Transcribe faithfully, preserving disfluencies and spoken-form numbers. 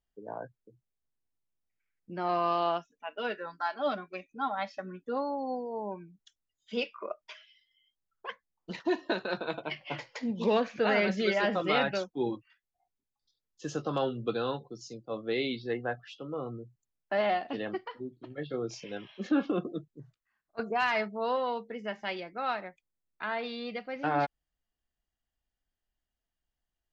Ele acha. Nossa, tá doido? Não dá não, não aguento não. Acha muito seco. Gosto, Ah, né, mas se de você tomar, azedo. tipo, se você tomar um branco, assim, talvez, aí vai acostumando. É. Ele é um pouquinho mais doce, né? Ô, Gá, eu vou precisar sair agora. Aí depois a gente